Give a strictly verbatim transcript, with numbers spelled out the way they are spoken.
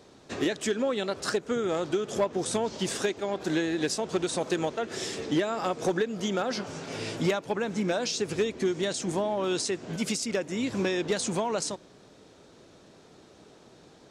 Et actuellement, il y en a très peu, hein, deux à trois pour cent qui fréquentent les, les centres de santé mentale. Il y a un problème d'image. Il y a un problème d'image. C'est vrai que bien souvent, euh, c'est difficile à dire, mais bien souvent, la santé